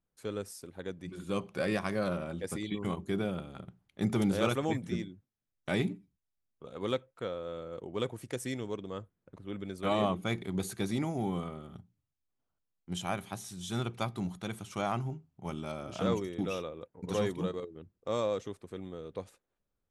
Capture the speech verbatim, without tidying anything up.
فيلس الحاجات دي. بالظبط، اي حاجه الباتشينو او كاسينو. كده. انت هي بالنسبه لك افلامهم مين؟ تقيل. اي. بقول لك آه، وبقول لك وفي كاسينو برضو معاه. كنت بقول بالنسبه لي اه، ال... فاكر بس كازينو آه، مش عارف، حاسس الجنر بتاعته مختلفه شويه عنهم، ولا مش انا ما قوي، لا شفتوش؟ لا لا، انت قريب قريب شفته؟ قوي منه. اه اه شفته فيلم تحفه.